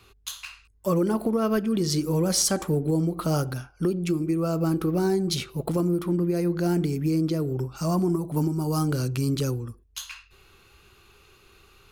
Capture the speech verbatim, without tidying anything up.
Olunaku lw'abajulizi olwa ssatu ogw'omukaaga lujjumbirwa abantu bangi okuva mu bitundu bya Uganda eby'enjawulo awamu n'okuva mu mawanga ag'enjawulo.